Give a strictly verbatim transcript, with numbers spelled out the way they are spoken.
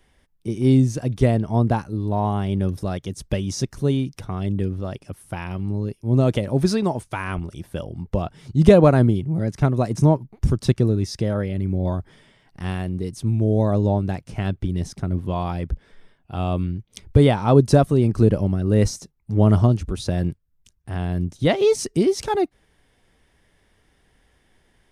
it is, again, on that line of, like, it's basically kind of like a family. Well, no, okay, obviously not a family film, but you get what I mean, where it's kind of like, it's not particularly scary anymore, and it's more along that campiness kind of vibe. Um, but yeah, I would definitely include it on my list, one hundred percent. And yeah, it's, it's kind of